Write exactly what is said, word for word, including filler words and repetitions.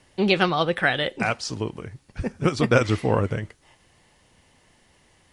And give him all the credit. Absolutely. That's what dads are for, I think.